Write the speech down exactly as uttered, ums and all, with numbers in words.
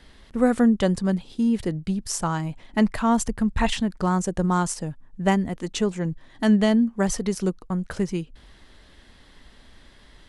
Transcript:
The reverend gentleman heaved a deep sigh, and cast a compassionate glance at the master, then at the children, and then rested his look on Clytie.